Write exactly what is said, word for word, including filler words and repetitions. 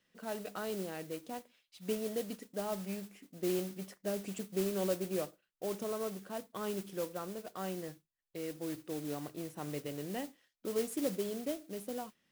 kalbi aynı yerdeyken işte beyinde bir tık daha büyük beyin, bir tık daha küçük beyin olabiliyor. Ortalama bir kalp aynı kilogramda ve aynı e, boyutta oluyor ama insan bedeninde. Dolayısıyla beyinde mesela